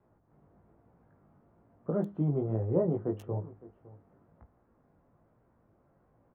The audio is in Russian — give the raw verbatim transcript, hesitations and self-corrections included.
прости меня я не хочу